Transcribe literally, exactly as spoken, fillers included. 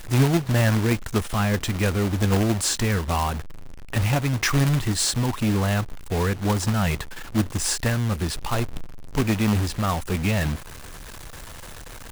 The old man raked the fire together with an old stair-rod, and having trimmed his smoky lamp, for it was night, with the stem of his pipe, put it in his mouth again.